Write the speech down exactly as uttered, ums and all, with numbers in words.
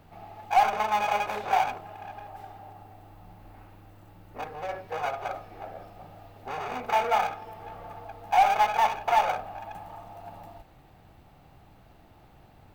and mengatakan Islam demokrasi berikanlah